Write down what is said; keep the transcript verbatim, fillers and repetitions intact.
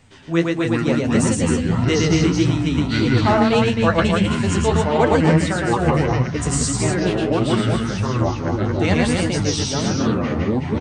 With, with, with the ethnicity, the, the, the, the economy, or anything physical, what are they concerned about? It's a spiritual. They understand this young